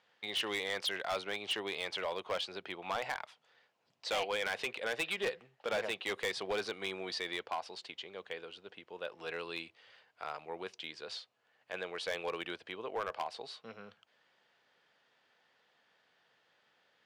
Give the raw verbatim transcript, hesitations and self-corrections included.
making sure we answered. I was making sure we answered all the questions that people might have. So, okay. and I think, and I think you did. But okay. I think okay. So, what does it mean when we say the apostles' teaching? Okay, those are the people that literally um, were with Jesus. And then we're saying, what do we do with the people that weren't apostles? Mm-hmm.